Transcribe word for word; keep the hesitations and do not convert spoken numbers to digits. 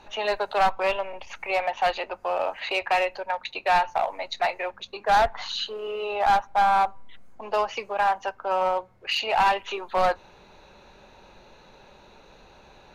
țin legătura cu el, îmi scrie mesaje după fiecare turneu câștigat sau meci mai greu câștigat și asta îmi dă o siguranță că și alții văd